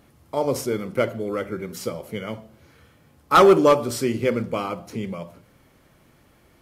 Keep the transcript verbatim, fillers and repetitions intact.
almost an impeccable record himself, you know. I would love to see him and Bob team up.